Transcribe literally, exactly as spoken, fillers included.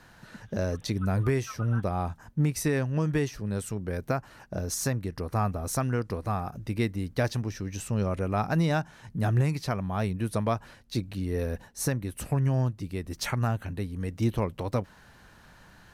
지금 낭배 슝다 믹스에 원배 슝네 수베다 샘게 조단다 삼려 조다 디게디 자침부 슈주 송요라라 아니야 냠랭기 잘 많이 인도 잠바 지기 샘게 총용 디게디 차나 간데 이메 디톨 도다